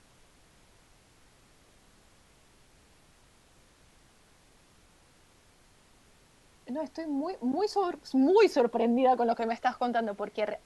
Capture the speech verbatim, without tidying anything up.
No, estoy muy, muy, sor- muy sorprendida con lo que me estás contando, porque re-